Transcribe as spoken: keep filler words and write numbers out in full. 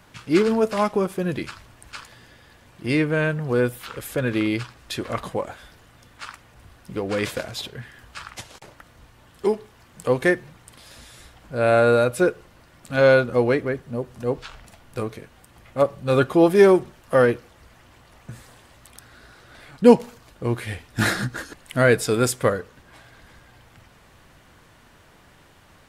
Even with Aqua Affinity. Even with Affinity to Aqua. You go way faster. Oop. Okay. Uh, that's it. Uh, oh, wait, wait. Nope, nope. Okay. Oh, another cool view. Alright. No! Okay. Alright, so this part.